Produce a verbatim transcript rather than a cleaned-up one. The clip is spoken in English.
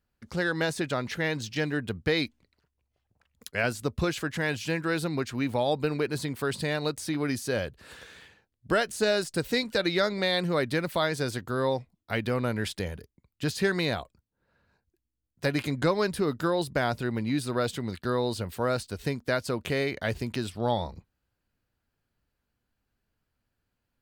A clear message on transgender debate. As the push for transgenderism, which we've all been witnessing firsthand, let's see what he said. Brett says, to think that a young man who identifies as a girl, I don't understand it. Just hear me out. That he can go into a girl's bathroom and use the restroom with girls, and for us to think that's okay, I think is wrong.